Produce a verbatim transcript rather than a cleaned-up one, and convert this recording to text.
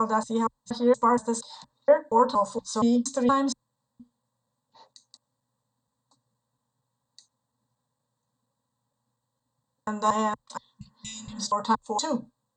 Let's see how here parts this here or tofu. So three times. And then store time for two.